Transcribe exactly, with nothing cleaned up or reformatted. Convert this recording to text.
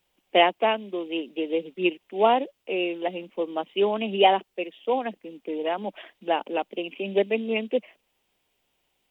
tratando de, de desvirtuar eh, las informaciones y a las personas que integramos la, la prensa independiente